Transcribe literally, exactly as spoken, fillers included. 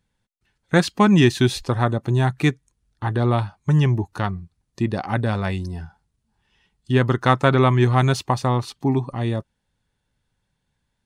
Respon Yesus terhadap penyakit adalah menyembuhkan, tidak ada lainnya. Ia berkata dalam Yohanes pasal sepuluh ayat